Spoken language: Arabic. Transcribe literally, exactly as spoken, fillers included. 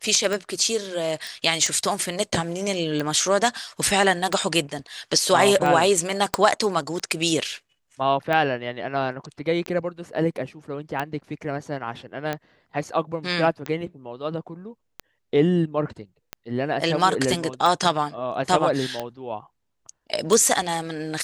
في شباب كتير آه، يعني شفتهم في النت عاملين المشروع ده وفعلا نجحوا جدا. بس هو اه عاي- هو فعلا. عايز منك وقت ومجهود كبير. ما هو فعلا يعني انا انا كنت جاي كده برضو اسالك اشوف لو انت عندك فكره مثلا، عشان انا حاسس اكبر مشكله امم هتواجهني في الموضوع ده كله الماركتينج، اللي انا اسوق الماركتنج، للموضوع. اه طبعا. اه طبعا. اسوق للموضوع. بص انا من